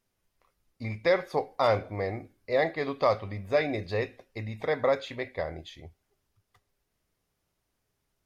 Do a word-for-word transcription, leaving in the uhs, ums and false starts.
Il terzo Ant-Man è anche dotato di zaine jet e di tre bracci meccanici.